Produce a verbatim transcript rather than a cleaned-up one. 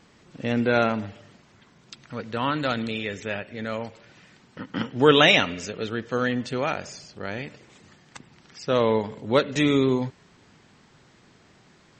And um, what dawned on me is that, you know, we're lambs. It was referring to us, right? So what do